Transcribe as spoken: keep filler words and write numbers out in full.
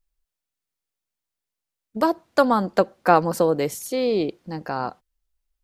バットマンとかもそうですし、なんか、